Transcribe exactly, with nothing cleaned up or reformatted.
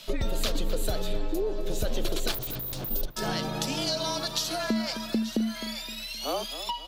Versace, Versace, Versace, Versace. Like deal on the track. Huh?